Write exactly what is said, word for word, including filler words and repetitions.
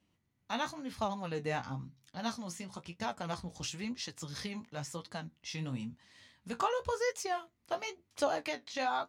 אנחנו נבחרנו על ידי העם. אנחנו עושים חקיקה, כי אנחנו חושבים שצריכים לעשות כאן שינויים. וכל אופוזיציה תמיד צועקת שה...